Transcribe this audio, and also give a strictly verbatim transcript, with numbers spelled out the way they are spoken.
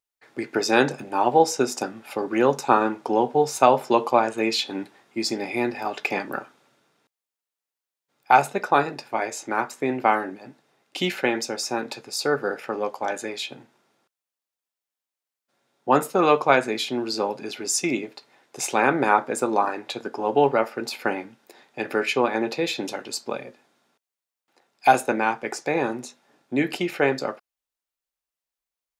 We present a novel system for real-time global self-localization using a handheld camera. As the client device maps the environment, keyframes are sent to the server for localization. Once the localization result is received, the SLAM map is aligned to the global reference frame and virtual annotations are displayed. As the map expands, new keyframes are